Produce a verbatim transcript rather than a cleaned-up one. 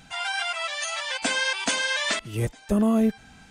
எத்தனை